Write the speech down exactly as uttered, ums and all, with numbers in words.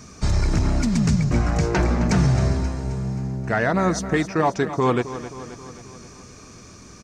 Guyana's Patriotic Coalition.